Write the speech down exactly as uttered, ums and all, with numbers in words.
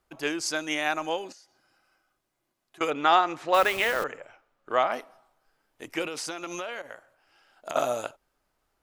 to send the animals to a non-flooding area, right? It could have sent them there. Uh,